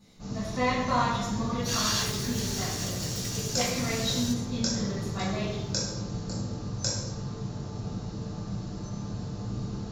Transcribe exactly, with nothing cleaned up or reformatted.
The third largest modern art predecessor, its decorations influenced by Lake